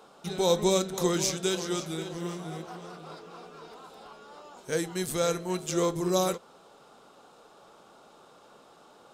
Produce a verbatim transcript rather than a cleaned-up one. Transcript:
بابات کشته شده بود. هی میفرمود جبران